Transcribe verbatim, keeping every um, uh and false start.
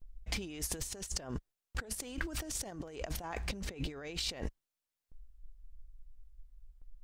to use the system. Proceed with assembly of that configuration.